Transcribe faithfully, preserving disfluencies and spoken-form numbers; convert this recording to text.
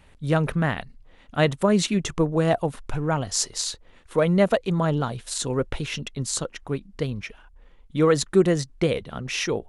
Young man, I advise you to beware of paralysis, for I never in my life saw a patient in such great danger. You're as good as dead, I'm sure.